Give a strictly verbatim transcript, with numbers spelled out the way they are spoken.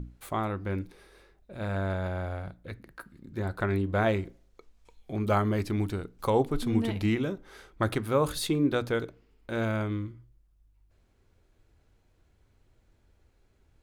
vader ben, uh, ik ja, kan er niet bij om daarmee te moeten kopen, te moeten nee. dealen. Maar ik heb wel gezien dat er... Um,